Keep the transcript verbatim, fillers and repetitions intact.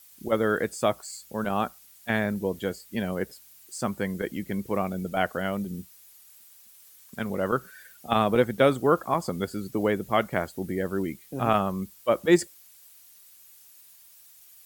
whether it sucks or not, and we'll just, you know, it's something that you can put on in the background and and whatever. Uh, but if it does work, awesome. This is the way the podcast will be every week. Mm-hmm. Um, but basically,